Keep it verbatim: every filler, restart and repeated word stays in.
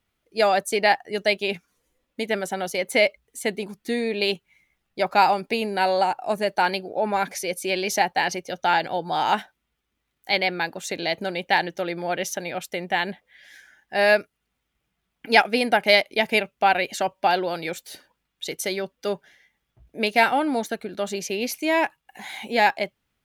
joo, että siinä jotenkin, miten mä sanoisin, että se, se niinku tyyli, joka on pinnalla, otetaan niinku omaksi, että siihen lisätään sitten jotain omaa enemmän kuin silleen, että no niin, tämä nyt oli muodissa, niin ostin tämän. Öö, ja vintage- ja kirppari-shoppailu on just sit se juttu, mikä on musta kyllä tosi siistiä, ja et